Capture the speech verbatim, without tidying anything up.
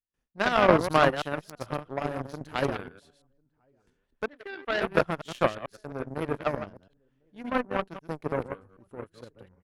Now is my chance to hunt lions and tigers. But if you're invited to hunt sharks in their native element, you might want to think it over before accepting.